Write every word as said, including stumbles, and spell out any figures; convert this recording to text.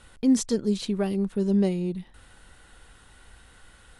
Instantly she rang for the maid.